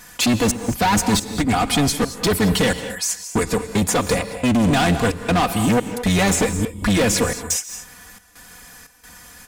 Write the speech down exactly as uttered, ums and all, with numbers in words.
cheapest, fastest shipping options for different carriers, with rates up to eighty-nine percent off U S P S and U P S rates.